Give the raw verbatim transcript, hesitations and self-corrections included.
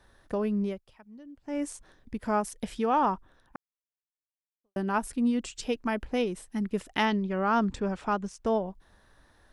going near Camden Place, because if you are, I'm asking you to take my place and give Anne your arm to her father's door.